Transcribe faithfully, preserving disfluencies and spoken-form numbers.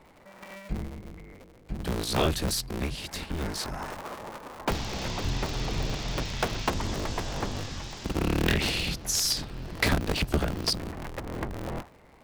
Du solltest nicht hier sein. Nichts kann dich bremsen.